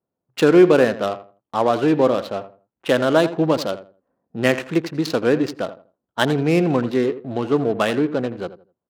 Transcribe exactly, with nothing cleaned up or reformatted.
पिक्चरूय बरें येता आवाजूय बरो आसा चॅनलाय खूब आसात नॅटफ्लिक्स बी सगळें दिसता आनी मेन म्हणजे म्हजो मोबायलूय कनॅक्ट जाता